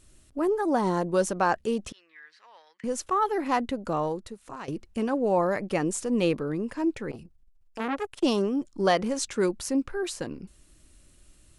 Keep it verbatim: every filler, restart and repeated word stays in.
When the lad was about eighteen years old, his father had to go to fight in a war against a neighboring country, and the king led his troops in person.